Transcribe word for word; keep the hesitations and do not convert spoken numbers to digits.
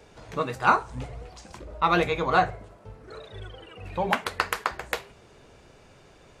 ¿Dónde está? Ah, vale, que hay que volar. Toma.